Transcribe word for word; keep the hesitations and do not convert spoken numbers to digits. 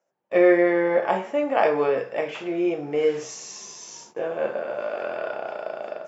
Er, I think I would actually miss the